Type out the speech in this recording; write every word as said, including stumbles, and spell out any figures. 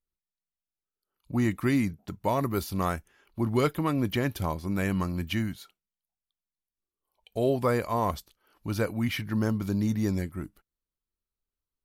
We agreed that Barnabas and I would work among the Gentiles and they among the Jews. All they asked was that we should remember the needy in their group.